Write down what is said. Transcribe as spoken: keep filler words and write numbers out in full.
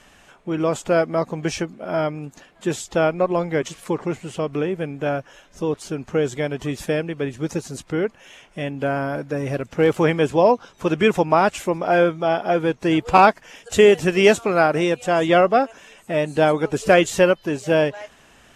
We lost uh, Malcolm Bishop um, just uh, not long ago, just before Christmas, I believe, and uh, thoughts and prayers going to his family, but he's with us in spirit, and uh, they had a prayer for him as well, for the beautiful march from over, uh, over at the park to, to the Esplanade here at uh, Yarrabah, and uh, we've got the stage set up. There's uh,